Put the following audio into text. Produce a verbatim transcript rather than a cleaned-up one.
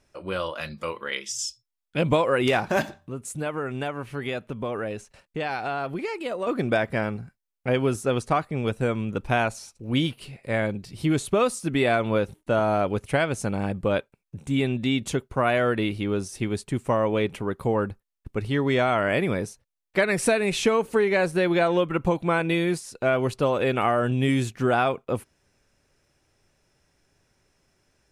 Will, and boat race. And boat race, yeah. Let's never, never forget the boat race. Yeah, uh, we gotta get Logan back on. I was I was talking with him the past week, and he was supposed to be on with uh, with Travis and I, but D and D took priority. He was he was too far away to record, but here we are. Anyways, got an exciting show for you guys today. We got a little bit of Pokemon news. Uh, we're still in our news drought of